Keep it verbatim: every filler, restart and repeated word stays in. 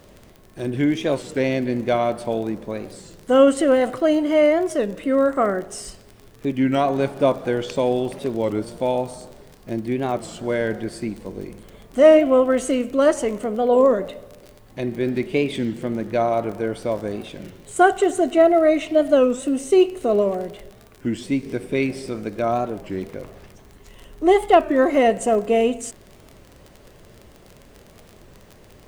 And who shall stand in God's holy place? Those who have clean hands and pure hearts, who do not lift up their souls to what is false and do not swear deceitfully. They will receive blessing from the Lord and vindication from the God of their salvation. Such is the generation of those who seek the Lord, who seek the face of the God of Jacob. Lift up your heads, O gates,